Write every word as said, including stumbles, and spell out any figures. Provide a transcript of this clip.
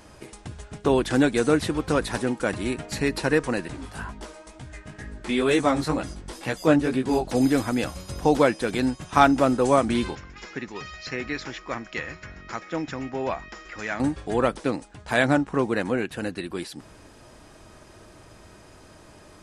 또 저녁 여덟 시부터 자정까지 세 차례 보내드립니다. 비오에이 방송은 객관적이고 공정하며 포괄적인 한반도와 미국 그리고 세계 소식과 함께 각종 정보와 교양, 오락 등 다양한 프로그램을 전해드리고 있습니다.